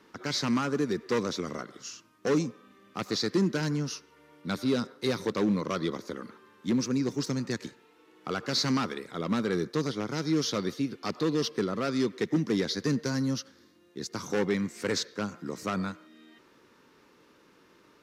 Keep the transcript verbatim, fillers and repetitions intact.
a casa madre de todas las radios. Hoy, hace setenta años, nacía E A J uno Radio Barcelona. Y hemos venido justamente aquí, a la casa madre, a la madre de todas las radios, a decir a todos que la radio que cumple ya setenta años está joven, fresca, lozana.